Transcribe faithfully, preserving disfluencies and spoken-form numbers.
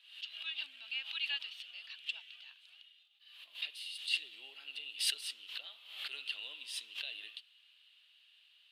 촛불혁명의 뿌리가 됐음을 강조합니다. 팔십칠 년 유월 항쟁이 있었으니까 그런 경험이 있으니까 이렇게